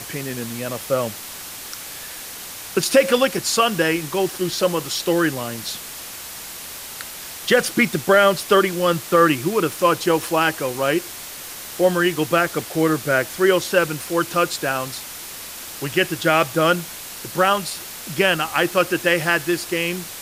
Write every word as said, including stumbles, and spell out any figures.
opinion, in the N F L. Let's take a look at Sunday and go through some of the storylines. Jets beat the Browns thirty-one thirty. Who would have thought Joe Flacco, right? Former Eagle backup quarterback, three oh seven, four touchdowns. We get the job done. The Browns, again, I thought that they had this game